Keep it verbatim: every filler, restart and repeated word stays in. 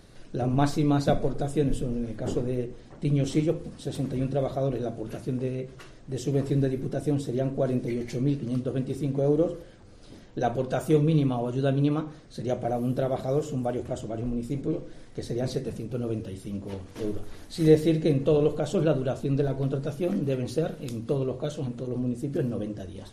Las máximas aportaciones son, en el caso de Tiñosillos, sesenta y uno trabajadores, la aportación de, de subvención de Diputación serían cuarenta y ocho mil quinientos veinticinco euros. La aportación mínima o ayuda mínima sería para un trabajador, son varios casos, varios municipios, que serían setecientos noventa y cinco euros. Sí decir que en todos los casos la duración de la contratación deben ser, en todos los casos, en todos los municipios, noventa días.